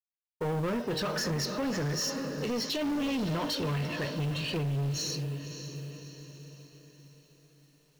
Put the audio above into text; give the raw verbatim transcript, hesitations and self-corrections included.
Although the toxin is poisonous, it is generally not life-threatening to humans.